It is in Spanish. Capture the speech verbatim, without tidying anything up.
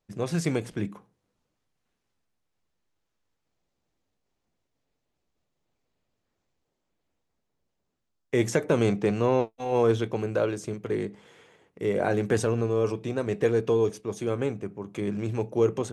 No sé si me explico. Exactamente, no, no es recomendable siempre eh, al empezar una nueva rutina meterle todo explosivamente, porque el mismo cuerpo